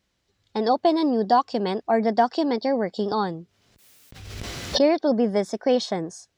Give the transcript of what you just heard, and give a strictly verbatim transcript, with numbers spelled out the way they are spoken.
and open a new document or the document you're working on. Here it will be these equations.